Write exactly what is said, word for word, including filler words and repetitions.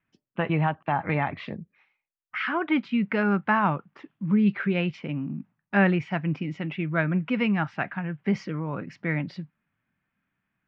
that you had that reaction. How did you go about recreating early seventeenth century Rome and giving us that kind of visceral experience of